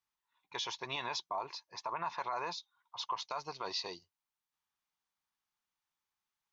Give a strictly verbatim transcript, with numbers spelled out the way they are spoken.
que sostenien els pals estaven aferrades als costats del vaixell.